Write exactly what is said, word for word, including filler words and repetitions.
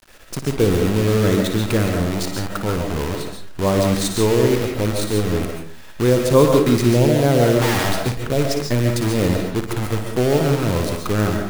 The building were arranged in galleries and corridors, rising story upon story. We are told that these long narrow labs, if placed end to end, would cover four miles of ground.